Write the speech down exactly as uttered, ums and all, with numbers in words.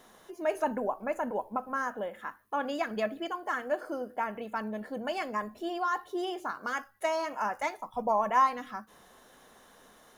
ไม่สะดวกไม่สะดวกมากๆเลยค่ะตอนนี้อย่างเดียวที่พี่ต้องการก็คือการรีฟันเงินคืนไม่อย่างนั้นพี่ว่าพี่สามารถแจ้งเอ่อแจ้งสคบได้นะคะ